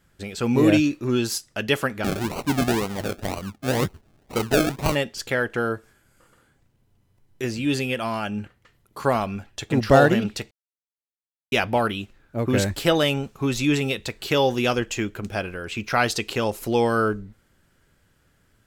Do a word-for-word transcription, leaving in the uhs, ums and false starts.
So Moody, yeah. who's a different guy, who's doing the whole time. Well, the David Tennant's character is using it on Crumb to control Ooh, him. To yeah, Barty, okay. who's killing, who's using it to kill the other two competitors. He tries to kill Floor